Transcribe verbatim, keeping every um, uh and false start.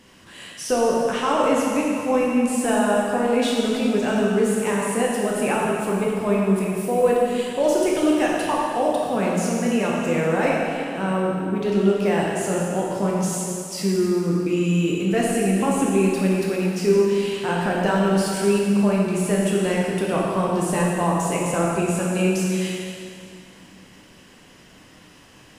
So how is Bitcoin's uh, correlation looking with other risk assets? What's the outlook for Bitcoin moving forward? We'll also take a look at top altcoins, so many out there, right? Um, we did a look at sort of altcoins to be investing in possibly in twenty twenty-two. Uh, Cardano, Streamcoin, Decentraland, Crypto dot com, The Sandbox, X R P, some names